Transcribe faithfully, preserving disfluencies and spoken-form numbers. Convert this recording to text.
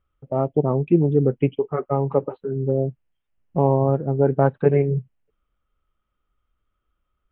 बता तो रहा हूँ कि मुझे बट्टी चोखा गाँव का पसंद है। और अगर बात करें,